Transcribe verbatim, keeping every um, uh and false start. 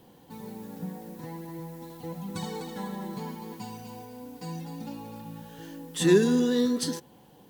Two into